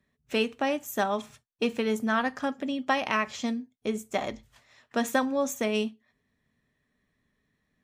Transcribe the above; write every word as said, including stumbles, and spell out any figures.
Faith by itself, if it is not accompanied by action, is dead. But some will say,